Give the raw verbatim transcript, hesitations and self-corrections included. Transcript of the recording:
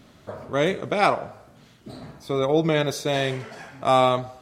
right? A battle. So the old man is saying, um,